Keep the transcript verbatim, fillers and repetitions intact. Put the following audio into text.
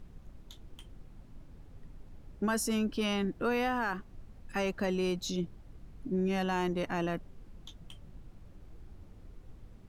Masinke'en ɗo yaha haikaleji nyalande Alat.